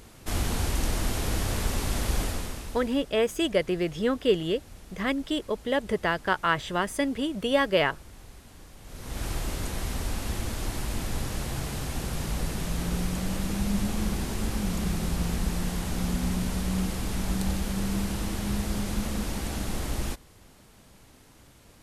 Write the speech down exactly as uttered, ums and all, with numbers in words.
उन्हें ऐसी गतिविधियों के लिए धन की उपलब्धता का आश्वासन भी दिया गया।